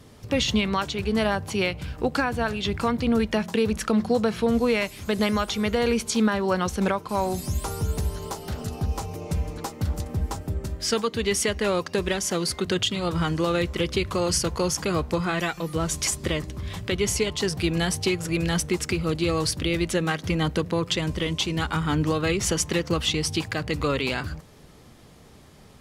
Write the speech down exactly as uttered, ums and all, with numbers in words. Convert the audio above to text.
Úspešne mladšej generácie ukázali, že kontinuita v prievickom klube funguje, veď najmladší medailisti majú len osem rokov. V sobotu desiateho októbra sa uskutočnilo v Handlovej tretie kolo Sokolského pohára oblasť Stred. päťdesiatšesť gymnastiek z gymnastických oddielov z Prievidze, Martina, Topolčian, Trenčína a Handlovej sa stretlo v šiestich kategóriách.